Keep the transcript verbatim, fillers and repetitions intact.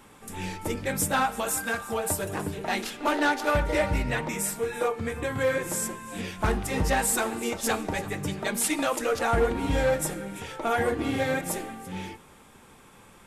Think them start bust not cold sweater. Like man I go dead in a this full of me the race. Until just some need some better. Think them see no blood around the earth, around the earth.